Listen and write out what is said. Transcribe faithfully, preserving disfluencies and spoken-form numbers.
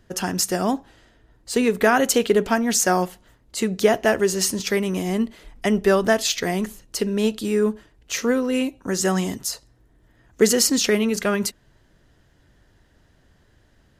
the time still. So you've got to take it upon yourself to get that resistance training in and build that strength to make you truly resilient. Resistance training is going to